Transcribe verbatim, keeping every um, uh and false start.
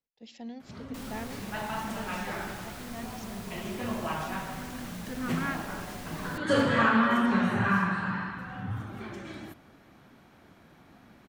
Durch vernünftige Planungจุดทาง